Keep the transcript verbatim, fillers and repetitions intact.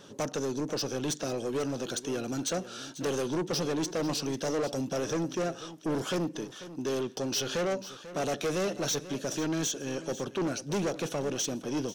parte del Grupo Socialista al Gobierno de Castilla-La Mancha. Desde el Grupo Socialista hemos solicitado la comparecencia urgente del consejero para que dé las explicaciones eh, oportunas, diga qué favores se han pedido,